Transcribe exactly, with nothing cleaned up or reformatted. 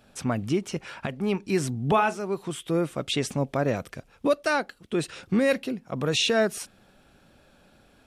дети одним из базовых устоев общественного порядка. Вот так. То есть Меркель обращается